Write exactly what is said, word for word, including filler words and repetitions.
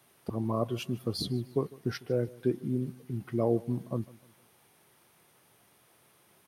dramatischen Versuche bestärkte ihn im Glauben an